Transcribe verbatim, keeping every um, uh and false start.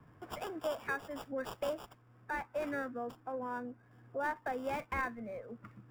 and gatehouses were spaced by intervals along Lafayette Avenue.